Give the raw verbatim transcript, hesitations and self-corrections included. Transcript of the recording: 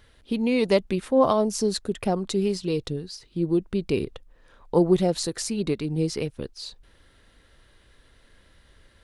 He knew that before answers could come to his letters, he would be dead, or would have succeeded in his efforts.